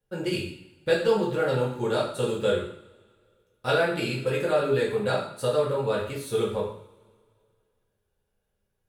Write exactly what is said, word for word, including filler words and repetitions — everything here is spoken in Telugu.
మంది పెద్ద ముద్రణను కూడా చదువుతారు. అలాంటి పరికరాలు లేకుండా చదవటం వారికి సులభం.